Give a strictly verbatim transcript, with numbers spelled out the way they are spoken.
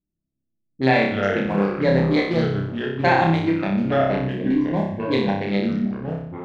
La La epistemología del viaje epistemología del está a viaje medio camino está entre a el medio idealismo camino y el entre el materialismo. idealismo